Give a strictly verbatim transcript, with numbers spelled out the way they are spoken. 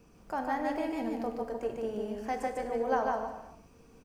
ก่อนหน้านี้ก็เห็นทำตัวปกติดีใครจะจะรู้เรา